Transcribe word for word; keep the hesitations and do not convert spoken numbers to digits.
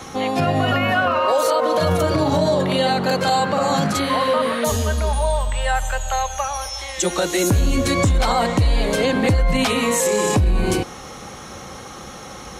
ਉਹ ਸਭ ਦਫਨ ਹੋ ਗਿਆ ਕਿਤਾਬਾਂ 'ਚ, ਜੋ ਕਦੇ ਨੀਂਦ ਚੁਰਾ ਕੇ ਮਿਲਦੀ ਸੀ।